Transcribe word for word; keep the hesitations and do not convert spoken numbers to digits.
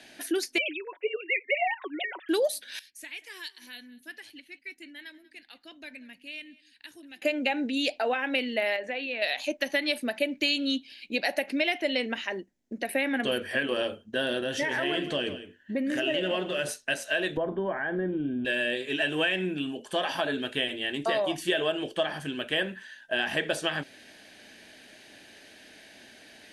فلوس تاني فلوس ساعتها هنفتح لفكرة ان انا ممكن اكبر المكان، اخد مكان جنبي او اعمل زي حتة تانية في مكان تاني يبقى تكملة للمحل. انت فاهم انا طيب بقول حلو قوي، ده ده شيء هايل. طيب بالنسبة خليني لل برضو أس اسالك برضو عن ال- الالوان المقترحه للمكان. يعني انت اكيد اه في الوان مقترحه في المكان، احب اسمعها.